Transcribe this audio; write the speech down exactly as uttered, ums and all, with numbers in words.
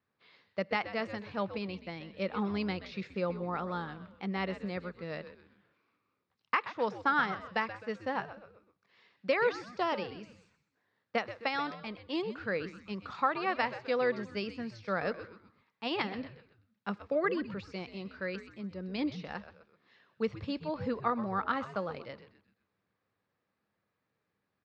that that doesn't help anything. It only makes you feel more alone, and that is never good. Actual science backs this up. There are studies that found an increase in cardiovascular disease and stroke and a forty percent increase in dementia with people who are more isolated.